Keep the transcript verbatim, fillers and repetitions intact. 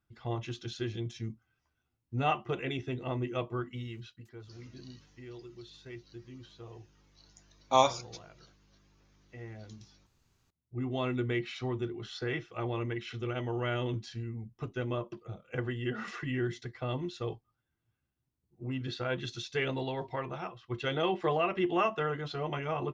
conscious decision to not put anything on the upper eaves because we didn't feel it was safe to do so awesome. on the ladder. And we wanted to make sure that it was safe. I want to make sure that I'm around to put them up uh, every year for years to come. So we decided just to stay on the lower part of the house, which I know for a lot of people out there, they're going to say, oh my God, look